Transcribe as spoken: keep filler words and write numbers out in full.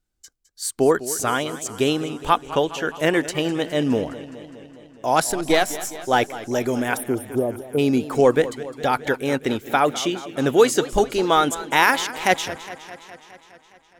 Sports, science, gaming, pop culture, entertainment, and more. Awesome guests like LEGO Masters judge Amy Corbett, Doctor Anthony Fauci, and the voice of Pokemon's Ash Ketchum.